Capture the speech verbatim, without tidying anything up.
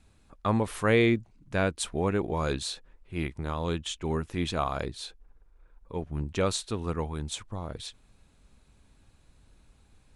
I'm afraid that's what it was, he acknowledged. Dorothy's eyes opened just a little in surprise.